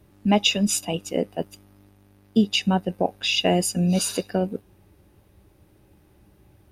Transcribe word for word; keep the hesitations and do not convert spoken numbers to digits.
Metron stated that each Mother box shares a mystical